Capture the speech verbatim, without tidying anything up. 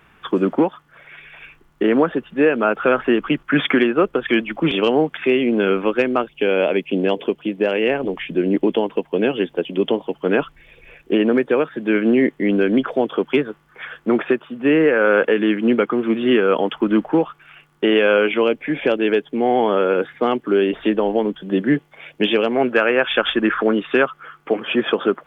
trop de cours. Et moi, cette idée, elle m'a traversé les prix plus que les autres parce que du coup, j'ai vraiment créé une vraie marque avec une entreprise derrière. Donc, je suis devenu auto-entrepreneur, j'ai le statut d'auto-entrepreneur. Et No Meteor, c'est devenu une micro-entreprise. Donc, cette idée, euh, elle est venue, bah, comme je vous dis, euh, entre deux cours. Et euh, j'aurais pu faire des vêtements euh, simples et essayer d'en vendre au tout début. Mais j'ai vraiment derrière cherché des fournisseurs pour me suivre sur ce projet.